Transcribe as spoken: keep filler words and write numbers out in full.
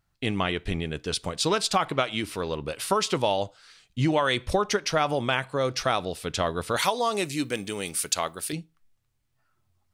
in my opinion, at this point. So let's talk about you for a little bit. First of all, you are a portrait travel, macro travel photographer. How long have you been doing photography?